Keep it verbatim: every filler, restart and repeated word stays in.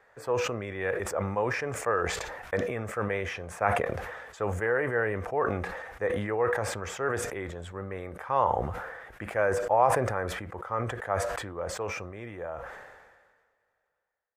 Social media, it's emotion first and information second. So very, very important that your customer service agents remain calm, because oftentimes people come to, to uh, social media